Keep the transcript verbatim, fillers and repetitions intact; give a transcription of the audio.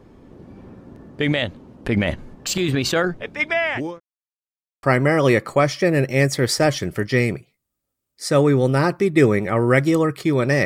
Big man. Big man. Excuse me, sir. Hey, big man! What? Primarily a question and answer session for Jamie. So we will not be doing a regular Q and A.